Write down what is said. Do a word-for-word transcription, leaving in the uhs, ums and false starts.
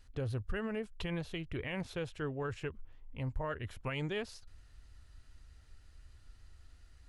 Does a primitive tendency to ancestor worship in part explain this?